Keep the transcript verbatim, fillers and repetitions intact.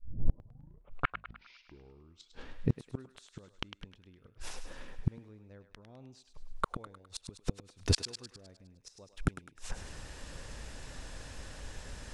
Its roots struck deep into the earth, mingling their bronzed coils with those of the silver dragon that slept beneath.